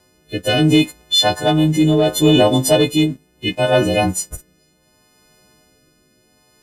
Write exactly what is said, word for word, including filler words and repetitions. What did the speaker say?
eta hendik sakramentino batzuen laguntzarekin iparralderantz.